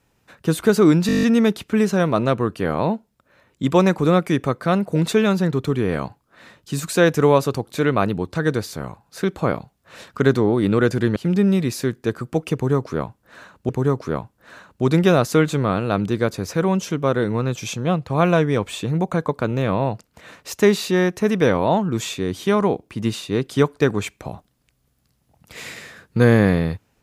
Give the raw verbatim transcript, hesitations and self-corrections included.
계속해서 은지님의 키플리 사연 만나볼게요. 이번에 고등학교 입학한 공칠 년생 도토리예요. 기숙사에 들어와서 덕질을 많이 못하게 됐어요. 슬퍼요. 그래도 이 노래 들으면 힘든 일 있을 때 극복해 보려고요. 뭐 보려고요. 모든 게 낯설지만 람디가 제 새로운 출발을 응원해 주시면 더할 나위 없이 행복할 것 같네요. 스테이시의 테디베어, 루시의 히어로, 비디씨의 기억되고 싶어. 네,